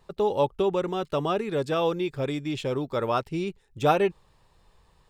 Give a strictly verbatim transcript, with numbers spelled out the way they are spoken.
તો ઓક્ટોબરમાં તમારી રજાઓની ખરીદી શરૂ કરવાથી જ્યારે